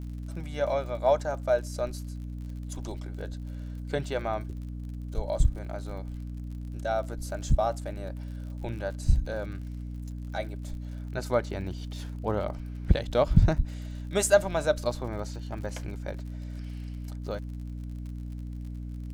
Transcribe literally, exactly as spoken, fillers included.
wie ihr eure Raute habt, weil es sonst zu dunkel wird. Könnt ihr mal so ausprobieren. Also da wird es dann schwarz, wenn ihr hundert ähm, eingibt. Und das wollt ihr nicht. Oder vielleicht doch. Müsst einfach mal selbst ausprobieren, was euch am besten gefällt. So.